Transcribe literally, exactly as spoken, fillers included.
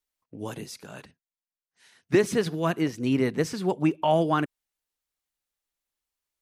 what is good. This is what is needed. This is what we all want to